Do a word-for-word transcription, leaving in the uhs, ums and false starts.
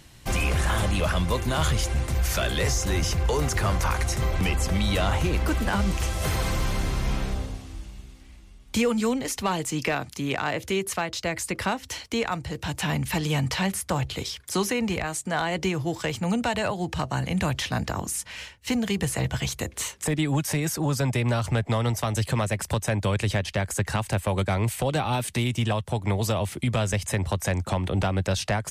Die Radio Hamburg Nachrichten. Verlässlich und kompakt. Mit Mia Hehn. Guten Abend. Die Union ist Wahlsieger. Die AfD zweitstärkste Kraft. Die Ampelparteien verlieren teils deutlich. So sehen die ersten A R D-Hochrechnungen bei der Europawahl in Deutschland aus. Finn Riebesell berichtet. C D U, C S U sind demnach mit neunundzwanzig Komma sechs Prozent deutlich als stärkste Kraft hervorgegangen. Vor der AfD, die laut Prognose auf über sechzehn Prozent kommt und damit das stärkste